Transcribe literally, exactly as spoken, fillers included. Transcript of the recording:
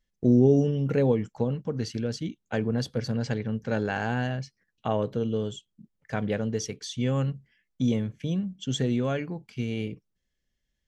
Hubo un revolcón, por decirlo así. Algunas personas salieron trasladadas, a otros los cambiaron de sección y en fin, sucedió algo que